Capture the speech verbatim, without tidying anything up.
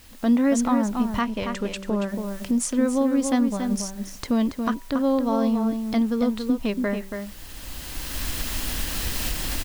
Under his arm a package which bore considerable resemblance to an octavo volume enveloped in paper.